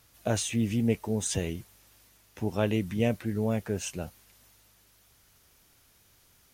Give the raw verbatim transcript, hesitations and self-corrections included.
a suivi mes conseils pour aller bien plus loin que cela.